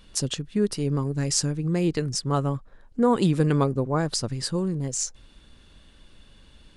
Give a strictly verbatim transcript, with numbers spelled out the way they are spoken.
such a beauty among thy serving maidens, mother, nor even among the wives of his holiness.